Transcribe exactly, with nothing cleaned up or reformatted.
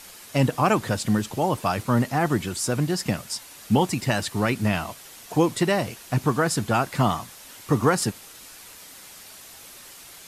And Auto customers qualify for an average of seven discounts. Multitask right now. Quote today at Progressive dot com. Progressive.